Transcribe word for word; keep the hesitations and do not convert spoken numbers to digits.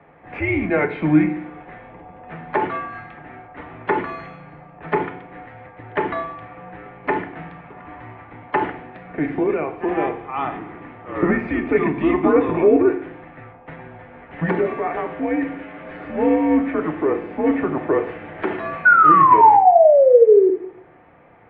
Teen, actually. Okay, slow down, slow down. Can we see you take a deep breath and hold it? Breathe out about halfway. Slow trigger press, slow trigger press. There you go.